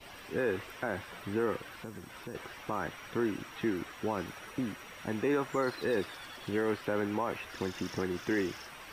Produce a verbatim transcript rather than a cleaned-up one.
is S zero seven six five three two one E and date of birth is zero seven March twenty twenty-three.